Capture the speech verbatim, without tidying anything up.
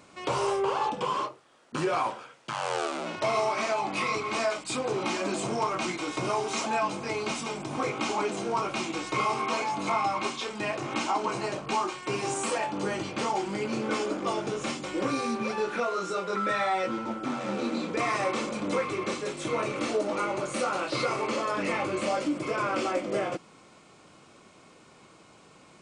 Yo, all hell King Neptune and his water breathers. No snail thing too quick for his water beaters. Don't waste time with your net. Our network is set, ready, go. Many know others. We be the colors of the mad. We be bad, we be breaking with the twenty-four hour sign. Shower mind habits while you die like rap.